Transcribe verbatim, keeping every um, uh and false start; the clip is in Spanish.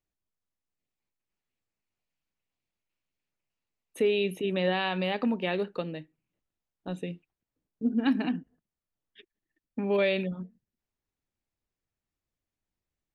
Sí, sí, me da, me da como que algo esconde, así. Bueno,